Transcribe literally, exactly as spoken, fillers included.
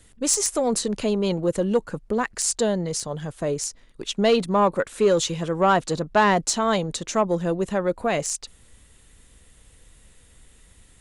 Missus Thornton came in with a look of black sternness on her face, which made Margaret feel she had arrived at a bad time to trouble her with her request.